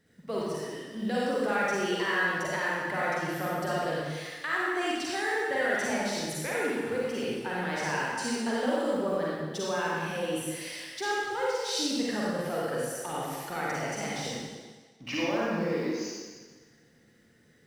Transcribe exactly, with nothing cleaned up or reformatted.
both local Gardaí and um, Gardaí from Dublin, and they turned their attentions very quickly, I might add, to a local woman, Joanne Hayes. John, why did she become the focus of Garda attention? Joanne Hayes